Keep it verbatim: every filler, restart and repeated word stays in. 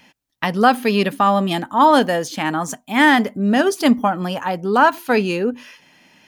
I'd love for you to follow me on all of those channels. And most importantly, I'd love for you